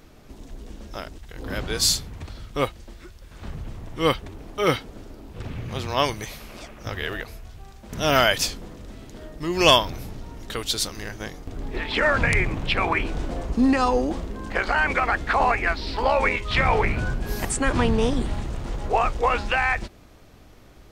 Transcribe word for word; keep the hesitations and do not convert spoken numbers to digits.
Alright, gotta grab this. Ugh. Ugh. Ugh. What's wrong with me? Okay, here we go. Alright. Move along. Coach says something here, I think. Is your name Joey? No. Cause I'm gonna call you Slowy Joey. That's not my name. What was that?